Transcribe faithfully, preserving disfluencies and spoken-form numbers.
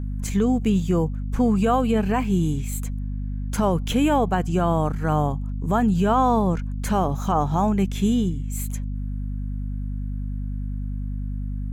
مطلوبی و پویای رهیست، تا که یابد یار را وان یار تا خواهان کیست.